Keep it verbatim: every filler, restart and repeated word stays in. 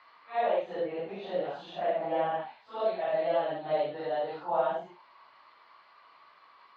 Per essere direttrice della Società Italiana Storica Italiana di Medela del Coasi.